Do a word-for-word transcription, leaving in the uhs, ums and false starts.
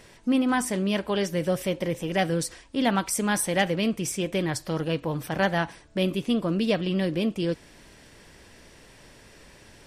Mínimas el miércoles de doce a trece grados y la máxima será de veintisiete en Astorga y Ponferrada, veinticinco en Villablino y veintiocho